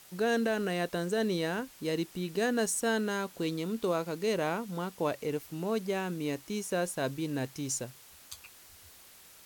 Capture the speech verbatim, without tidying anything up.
Uganda na ya Tanzania yalipigana sana kwenye mto wa Kagera mwaka wa elfu moja mia tisa sabini na tisa.